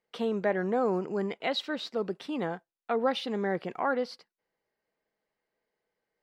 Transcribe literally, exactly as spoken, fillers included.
became better known when Esther Slobodkina, a Russian-American artist,